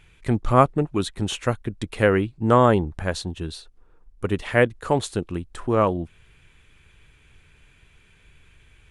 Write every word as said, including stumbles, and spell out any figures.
compartment was constructed to carry nine passengers, but it had constantly twelve.